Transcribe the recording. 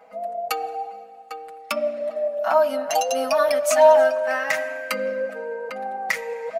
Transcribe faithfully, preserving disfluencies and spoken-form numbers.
Oh, you make me wanna talk back.